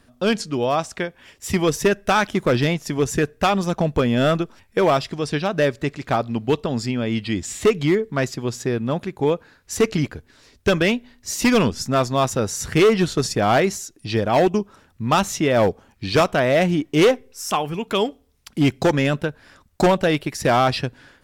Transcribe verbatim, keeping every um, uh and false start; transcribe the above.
antes do Oscar. Se você está aqui com a gente, se você está nos acompanhando, eu acho que você já deve ter clicado no botãozinho aí de seguir, mas se você não clicou, você clica. Também siga-nos nas nossas redes sociais, Geraldo, Maciel, J R e Salve Lucão. E comenta, conta aí o que, que você acha.